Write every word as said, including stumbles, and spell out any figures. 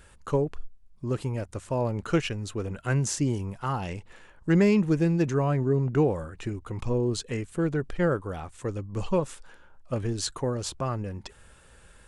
Cope, looking at the fallen cushions with an unseeing eye, remained within the drawing-room door to compose a further paragraph for the behoof of his correspondent.